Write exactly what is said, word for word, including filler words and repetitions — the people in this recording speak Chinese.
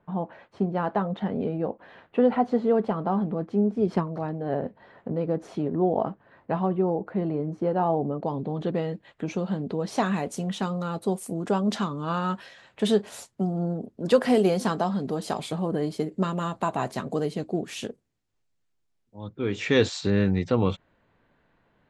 然后倾家荡产也有，就是他其实有讲到很多经济相关的那个起落，然后又可以连接到我们广东这边，比如说很多下海经商啊，做服装厂啊，就是嗯，你就可以联想到很多小时候的一些妈妈爸爸讲过的一些故事。哦，对，确实你这么